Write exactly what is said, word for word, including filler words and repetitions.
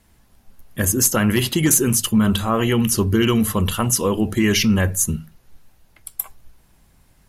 Es ist ein wichtiges Instrumentarium zur Bildung von transeuropäischen Netzen.